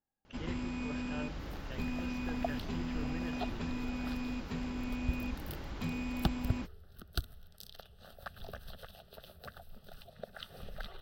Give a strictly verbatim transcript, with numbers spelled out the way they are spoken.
Kirchenvorstand der Crystal Cathedral Ministry.